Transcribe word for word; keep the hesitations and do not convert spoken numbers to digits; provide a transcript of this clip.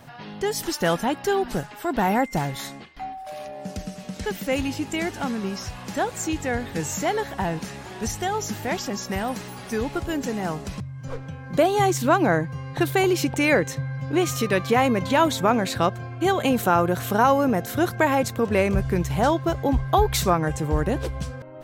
Dus bestelt hij tulpen voor bij haar thuis. Gefeliciteerd Annelies, dat ziet er gezellig uit. Bestel ze vers en snel, tulpen punt n l. Ben jij zwanger? Gefeliciteerd! Wist je dat jij met jouw zwangerschap heel eenvoudig vrouwen met vruchtbaarheidsproblemen kunt helpen om ook zwanger te worden?